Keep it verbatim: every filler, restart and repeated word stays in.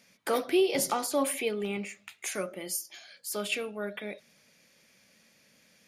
Gopi is also a philanthropist, social worker,